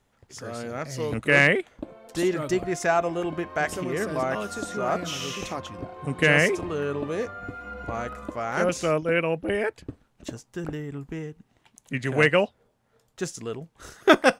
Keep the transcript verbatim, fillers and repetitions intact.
So that's all okay. Need to dig this out a little bit back here, says, like oh, it's just who I am. I taught you that. Okay. Just a little bit, like that. Just a little bit. Just a little bit. Did you okay. wiggle? Just a little.